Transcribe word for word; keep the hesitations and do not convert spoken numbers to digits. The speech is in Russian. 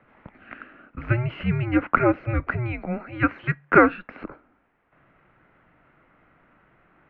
Занеси меня в Красную книгу, если кажется.